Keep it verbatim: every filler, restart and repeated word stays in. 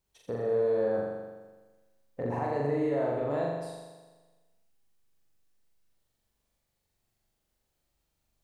آه، الحاجة دي جماد.